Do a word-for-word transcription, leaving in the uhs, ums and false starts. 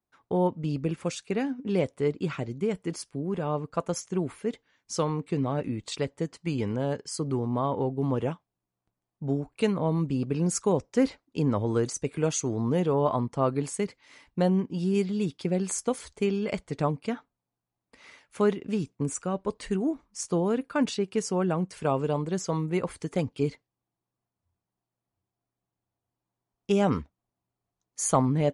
og bibelforskere leter iherdig etter spor av katastrofer som kunne ha utslettet byene Sodoma og Gomorra. Boken om Bibelens gåter inneholder spekulasjoner og antagelser, men gir likevel stoff til ettertanke. For vitenskap og tro står kanskje ikke så langt fra hverandre som vi ofte tenker. en. Sannheten